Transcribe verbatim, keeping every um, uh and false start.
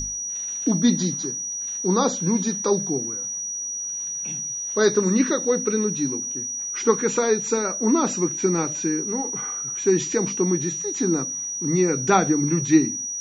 убедите, у нас люди толковые. Поэтому никакой принудиловки. Что касается у нас вакцинации, ну, в связи с тем, что мы действительно не давим людей,